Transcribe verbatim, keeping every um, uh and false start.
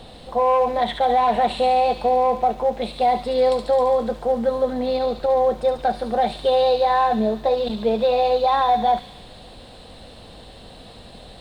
Kulmeška veža šeiku, par Kupiškę tiltu, du kubilų miltų, tiltas subraškėja, miltai išbyrėja, bet